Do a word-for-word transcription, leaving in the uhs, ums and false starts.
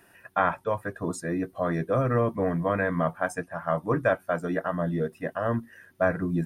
اهداف توسعه پایدار را به عنوان مبحث تحول در فضای عملیاتی امن بر روی